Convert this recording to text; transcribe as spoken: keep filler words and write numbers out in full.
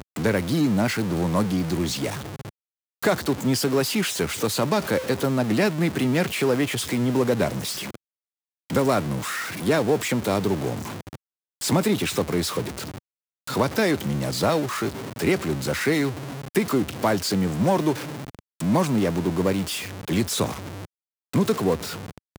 дорогие наши двуногие друзья. Как тут не согласишься, что собака — это наглядный пример человеческой неблагодарности? Да ладно уж, я, в общем-то, о другом. Смотрите, что происходит. Хватают меня за уши, треплют за шею, тыкают пальцами в морду. Можно я буду говорить «лицо»? Ну так вот,